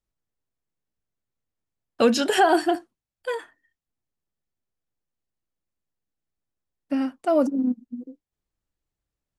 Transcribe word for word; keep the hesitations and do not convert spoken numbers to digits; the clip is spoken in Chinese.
我知道。对啊，但我觉得